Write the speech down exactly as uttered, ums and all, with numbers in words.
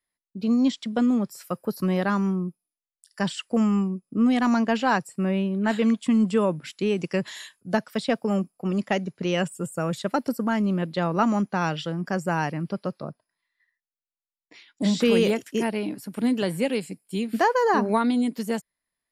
din niște bănuți făcuți, noi eram ca și cum nu eram angajați, noi nu avem niciun job, știi? Adică dacă făceai acolo un comunicat de presă sau ceva, toți banii mergeau la montaj, în cazare, în tot, tot, tot. Un și proiect e, care s-a pornit de la zero, efectiv, da, da, da. Cu oameni entuziați.